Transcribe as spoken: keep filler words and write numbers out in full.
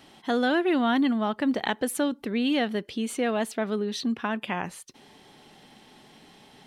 Hello, everyone, and welcome to episode three of the P C O S Revolution podcast.